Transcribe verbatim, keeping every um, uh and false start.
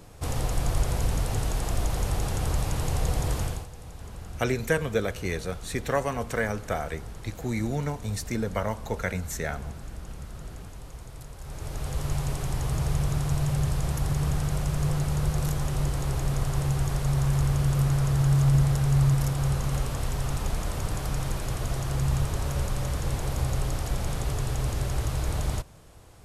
All'interno della chiesa si trovano tre altari, di cui uno in stile barocco carinziano.